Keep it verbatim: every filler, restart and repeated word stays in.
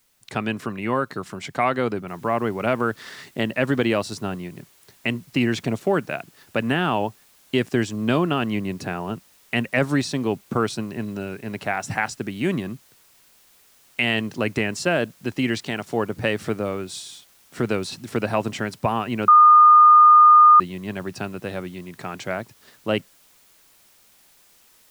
come in from New York or from Chicago. They've been on Broadway, whatever, and everybody else is non-union. And theaters can afford that. But now, if there's no non-union talent and every single person in the in the cast has to be union, and like Dan said, the theaters can't afford to pay for those for those for the health insurance bond, you know, the union every time that they have a union contract. Like,